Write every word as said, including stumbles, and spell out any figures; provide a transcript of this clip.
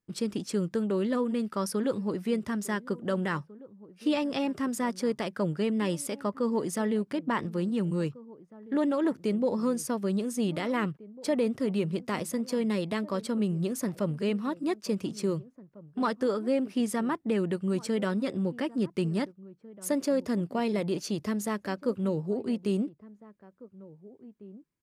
trên thị trường tương đối lâu nên có số lượng hội viên tham gia cực đông đảo. Khi anh em tham gia chơi tại cổng game này sẽ có cơ hội giao lưu kết bạn với nhiều người. Luôn nỗ lực tiến bộ hơn so với những gì đã làm, cho đến thời điểm hiện tại sân chơi này đang có cho mình những sản phẩm game hot nhất trên thị trường. Mọi tựa game khi ra mắt đều được người chơi đón nhận một cách nhiệt tình nhất. Sân chơi Thần Quay là địa chỉ tham gia cá cược nổ hũ uy tín.